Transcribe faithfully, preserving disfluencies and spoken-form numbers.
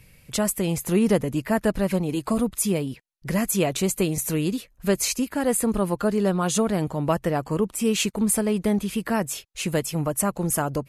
Această instruire dedicată prevenirii corupției. Grație acestei instruiri, veți ști care sunt provocările majore în combaterea corupției și cum să le identificați și veți învăța cum să adoptați